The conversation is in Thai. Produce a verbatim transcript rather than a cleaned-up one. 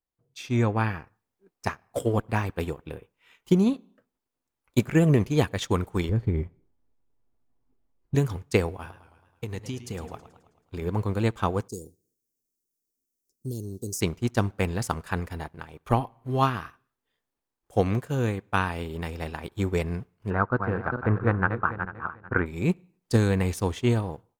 เชื่อว่าจะโคตรได้ประโยชน์เลยทีนี้อีกเรื่องหนึ่งที่อยากจะชวนคุยก็คือเรื่องของเจลอ่ะ energy gel อ่ะหรือบางคนก็เรียก power gel มันเป็นสิ่งที่จำเป็นและสำคัญขนาดไหนเพราะว่าผมเคยไปในหลายๆอีเวนต์แล้วก็เจอกับเพื่อนๆนักปั่นหรือเจอในโซเชียล